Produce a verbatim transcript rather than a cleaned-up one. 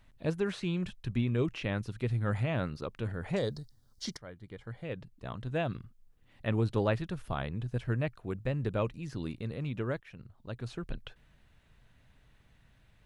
As there seemed to be no chance of getting her hands up to her head, she tried to get her head down to them, and was delighted to find that her neck would bend about easily in any direction, like a serpent.